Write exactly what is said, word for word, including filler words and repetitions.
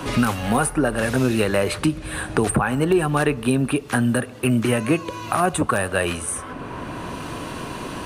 इतना मस्त लग रहा है एकदम रियलिस्टिक। तो फाइनली हमारे गेम के अंदर इंडिया गेट आ चुका है गाइस।